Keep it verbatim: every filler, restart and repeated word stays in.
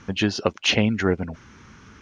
images of chain-driven